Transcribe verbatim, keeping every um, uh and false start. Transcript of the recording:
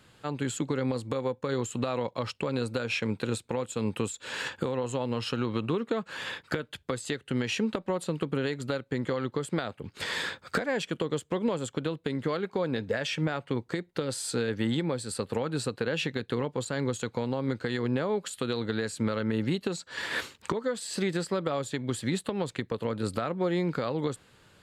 gyventojų sukuriamas B V P jau sudaro aštuoniasdešimt tris procentus euro zonos šalių vidurkio, kad pasiektume šimtą procentų prireiks dar penkiolikos metų. Ką reiškia tokios prognozės? Kodėl penkiolika, o ne dešimt metų? Kaip tas vėjimasis atrodys? Tai reiškia, kad Europos Sąjungos ekonomika jau neaugs, todėl galėsime ramiai vytis. Kokios sritys labiausiai bus vystomos, kaip atrodys darbo rinka, algos?